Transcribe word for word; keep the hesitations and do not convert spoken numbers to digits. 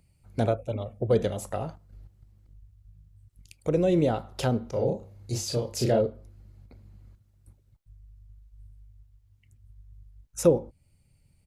習ったの覚えてますか？これの意味は can と一緒、違う。そう。